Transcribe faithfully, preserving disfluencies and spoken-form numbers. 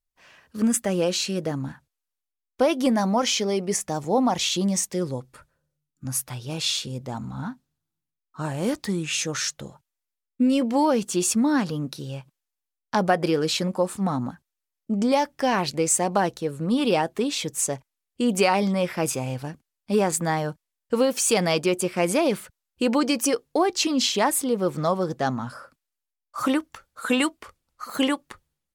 в настоящие дома. Пегги наморщила и без того морщинистый лоб. Настоящие дома? А это еще что? «Не бойтесь, маленькие», — ободрила щенков мама. «Для каждой собаки в мире отыщутся идеальные хозяева. Я знаю, вы все найдете хозяев и будете очень счастливы в новых домах». Хлюп, хлюп, хлюп.